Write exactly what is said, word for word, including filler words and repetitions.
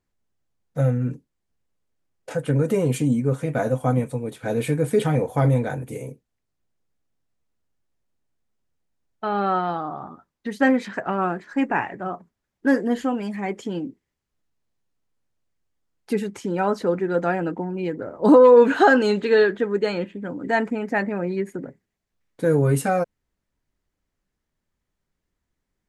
嗯，它整个电影是以一个黑白的画面风格去拍的，是一个非常有画面感的电影。呃，就是但是是黑呃是黑白的，那那说明还挺就是挺要求这个导演的功力的。我我不知道您这个这部电影是什么，但听起来挺有意思的。对，我一下